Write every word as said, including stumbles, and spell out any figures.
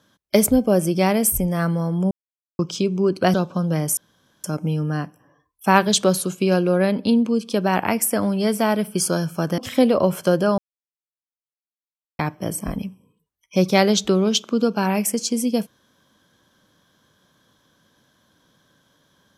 اسم بازیگر سینمامو کوکی بود و ژاپن به حساب می اومد. فرقش با سوفیا لورن این بود که برعکس اون یه ذره فیس و افاده خیلی افتاده و گپ بزنیم. هیکلش درشت بود و برعکس چیزی که